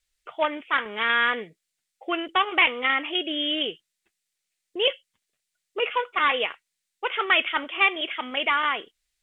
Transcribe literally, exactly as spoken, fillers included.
คนสั่งงานคุณต้องแบ่งงานให้ดีนี่ไม่เข้าใจอ่ะว่าทำไมทำแค่นี้ทำไม่ได้